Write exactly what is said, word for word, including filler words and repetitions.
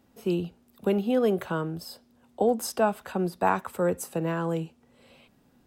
When healing comes, old stuff comes back for its finale.